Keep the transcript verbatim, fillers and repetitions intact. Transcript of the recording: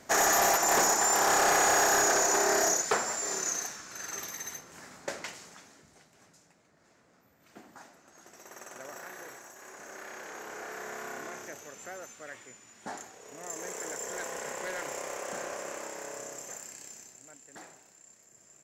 Forzadas para que nuevamente las clases se puedan mantener.